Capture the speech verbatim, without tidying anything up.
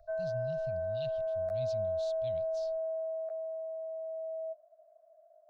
There's nothing like it for raising your spirits.